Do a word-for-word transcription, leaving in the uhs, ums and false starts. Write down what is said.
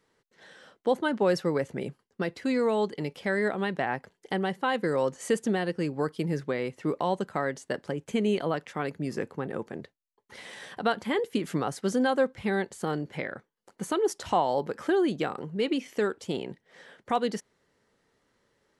Both my boys were with me, my two-year-old in a carrier on my back, and my five-year-old systematically working his way through all the cards that play tinny electronic music when opened. About ten feet from us was another parent-son pair. The son was tall, but clearly young, maybe thirteen, probably just